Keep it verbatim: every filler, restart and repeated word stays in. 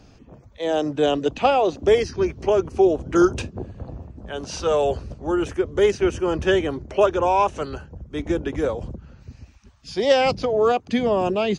And um, the tile is basically plugged full of dirt. And so we're just basically just going to take and plug it off and be good to go. So yeah, that's what we're up to on a nice